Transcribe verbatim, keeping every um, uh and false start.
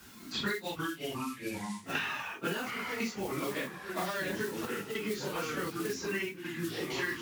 Straightforward, straightforward. But that's the face for it. Okay. All right, everyone. Thank you so much for listening. Make sure